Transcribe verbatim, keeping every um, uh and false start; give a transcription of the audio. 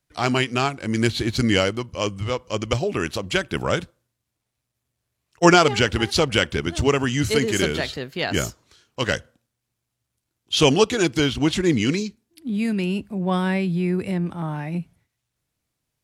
I might not. I mean, it's, it's in the eye of the, of the, of the beholder. It's objective, right? Or not yeah, objective. It's subjective. It's whatever you think it is. It is subjective, yes. Yeah. Okay. So I'm looking at this. What's her name? Yumi? Yumi, Y U M I.